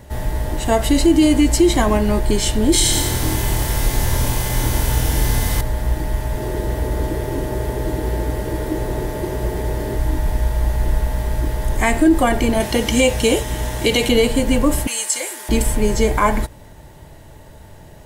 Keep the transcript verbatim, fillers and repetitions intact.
সবশেষে দিয়ে দিচ্ছি সামান্য কিশমিশ। এখন কন্টেনারটা ঢেকে এটাকে রেখে দেব ফ্রিজে, ডিপ ফ্রিজে আট